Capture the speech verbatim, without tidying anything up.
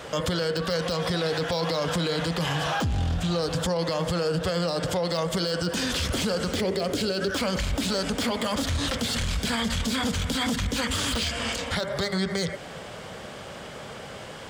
I feel like the pet, I'm killing the program, feel like the feel like the program, feel like the feel like the program, feel like the feel like the program, feel like the prank, feel like the program. Headbang with me.